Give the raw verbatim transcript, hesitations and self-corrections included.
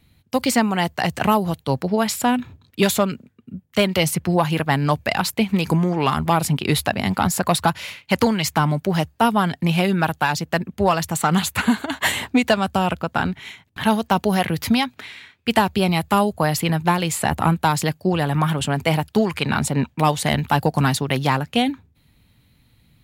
toki semmoinen, että, että rauhoittuu puhuessaan. Jos on tendenssi puhua hirveän nopeasti, niin kuin mulla on varsinkin ystävien kanssa, koska he tunnistaa mun puhetavan, niin he ymmärtää sitten puolesta sanasta, mitä mä tarkoitan. Rauhoittaa puherytmiä, pitää pieniä taukoja siinä välissä, että antaa sille kuulijalle mahdollisuuden tehdä tulkinnan sen lauseen tai kokonaisuuden jälkeen.